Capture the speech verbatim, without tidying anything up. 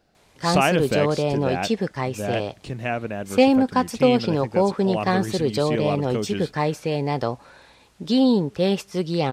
関する条例の一部改正、政務活動費の交付に関する条例の一部改正など、議員提出議案